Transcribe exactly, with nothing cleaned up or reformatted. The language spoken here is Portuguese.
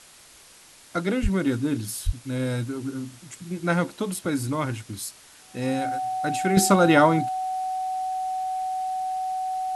A grande maioria deles, né, eu- eu- tipo, na real, que todos os países nórdicos, é, a diferença salarial